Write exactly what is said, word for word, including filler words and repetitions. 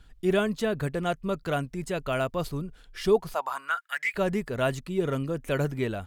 इराणच्या घटनात्मक क्रांतीच्या काळापासून शोकसभांना अधिकाधिक राजकीय रंग चढत गेला.